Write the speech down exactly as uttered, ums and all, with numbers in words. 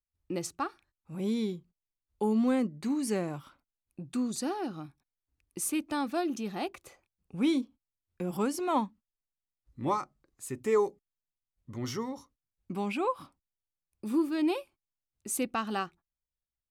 n'est-ce pas? Oui, au moins douze heures. Douze heures? C'est un vol direct? Oui, heureusement. Moi, c'est Théo. Bonjour. Bonjour. Vous venez? C'est par là.